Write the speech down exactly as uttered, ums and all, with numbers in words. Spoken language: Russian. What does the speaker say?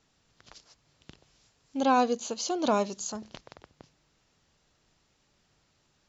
нравится все нравится